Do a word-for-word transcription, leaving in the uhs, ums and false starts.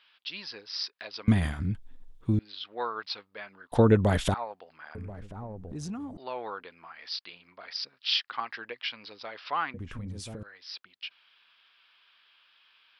Jesus, as a man whose words have been recorded by fallible men, by fallible, is not lowered in my esteem by such contradictions as I find between his very speech.